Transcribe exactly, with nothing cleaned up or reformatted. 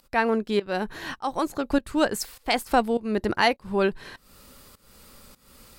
gang und gäbe. Auch unsere Kultur ist fest verwoben mit dem Alkohol.